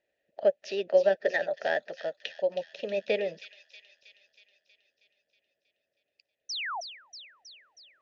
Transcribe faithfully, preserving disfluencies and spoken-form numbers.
こっち語学なのかとか結構もう決めてるんです。